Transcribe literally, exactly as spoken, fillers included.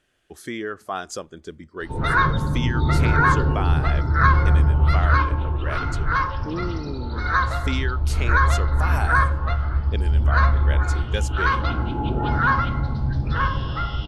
fear, find something to be grateful for. Fear can't survive in an environment of gratitude. Mm. Fear can't survive in an environment of gratitude. That's big.